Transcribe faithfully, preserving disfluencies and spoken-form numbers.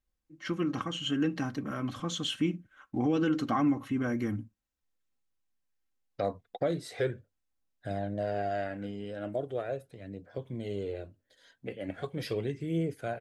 تشوف التخصص اللي انت هتبقى متخصص فيه، وهو ده اللي تتعمق فيه بقى جامد. طب كويس، حلو. انا يعني انا برضو عارف يعني بحكم يعني بحكم شغلتي.